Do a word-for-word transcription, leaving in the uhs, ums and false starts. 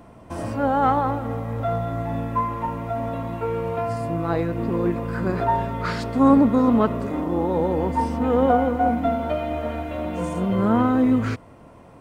Знаю только, что он был матросом. Знаю, что